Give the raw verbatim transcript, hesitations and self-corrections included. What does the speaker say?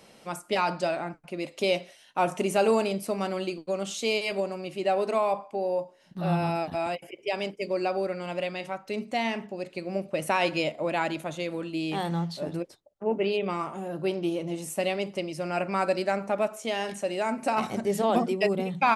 spiaggia, anche perché altri saloni, insomma, non li conoscevo, non mi fidavo troppo. Ah, vabbè. eh, effettivamente col lavoro non avrei mai fatto in tempo, perché comunque sai che orari facevo lì Eh no, eh, dove certo. stavo prima, eh, quindi necessariamente mi sono armata di tanta pazienza, di tanta E dei soldi voglia di pure.